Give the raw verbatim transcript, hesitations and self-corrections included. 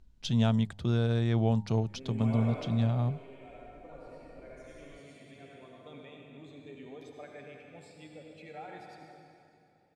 naczyniami, które je łączą, czy to będą naczynia